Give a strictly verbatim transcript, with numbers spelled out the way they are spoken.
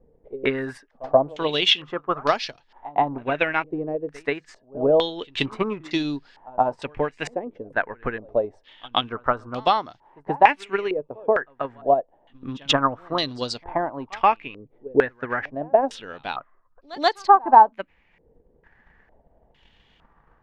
is Trump's relationship with Russia and whether or not the United States will continue to uh, support the sanctions that were put in place under President Obama. Because that's really at the heart of what General Flynn was apparently talking with the Russian ambassador about. Let's talk about the